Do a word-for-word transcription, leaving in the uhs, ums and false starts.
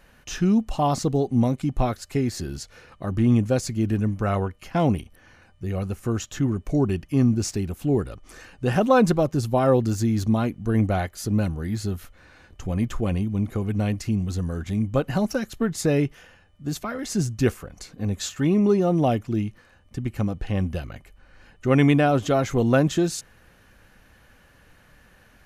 Two possible monkeypox cases are being investigated in Broward County. They are the first two reported in the state of Florida. The headlines about this viral disease might bring back some memories of twenty twenty when covid nineteen was emerging, but health experts say this virus is different and extremely unlikely to become a pandemic. Joining me now is Joshua Lentjes.